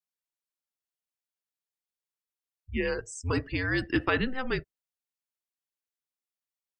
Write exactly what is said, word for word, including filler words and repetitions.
Yes, my parent if I didn't have my